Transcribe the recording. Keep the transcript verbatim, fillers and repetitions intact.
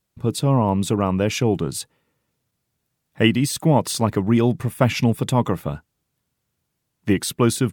puts her arms around their shoulders. Heidi squats like a real professional photographer. The explosive